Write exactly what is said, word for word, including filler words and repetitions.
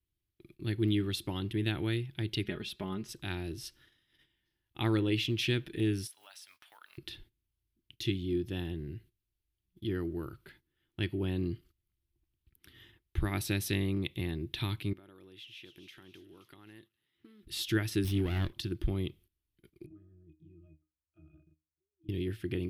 like when you respond to me that way, I take that response as our relationship is less important to you than your work. Like when processing and talking about a relationship and trying to work on it stresses you out to the point where you like, uh, you know, you're forgetting